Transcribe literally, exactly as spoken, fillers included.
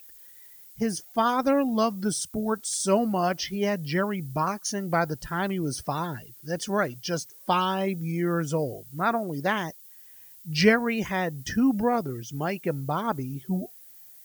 His father loved the sport so much he had Jerry boxing by the time he was five. That's right, just five years old. Not only that, Jerry had two brothers, Mike and Bobby, who